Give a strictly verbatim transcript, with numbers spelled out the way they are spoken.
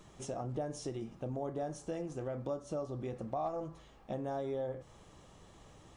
On density, the more dense things, the red blood cells will be at the bottom, and now your